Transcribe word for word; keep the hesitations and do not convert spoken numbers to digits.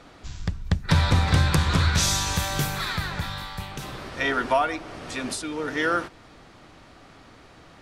Hey everybody, Jim Suhler here.